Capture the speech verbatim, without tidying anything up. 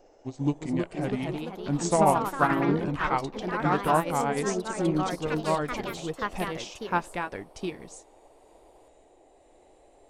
was looking at Hetty, and saw it frown and pout, and her dark eyes seemed to grow larger with pettish, half-gathered tears.